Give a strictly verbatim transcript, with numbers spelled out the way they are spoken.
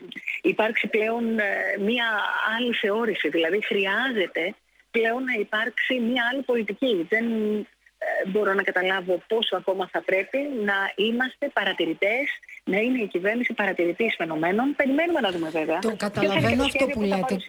υπάρξει πλέον μία άλλη θεώρηση. Δηλαδή χρειάζεται πλέον να υπάρξει μία άλλη πολιτική. Δεν μπορώ να καταλάβω πόσο ακόμα θα πρέπει να είμαστε παρατηρητές, να είναι η κυβέρνηση παρατηρητής φαινομένων. Περιμένουμε να δούμε βέβαια. Το καταλαβαίνω αυτό που λέτε.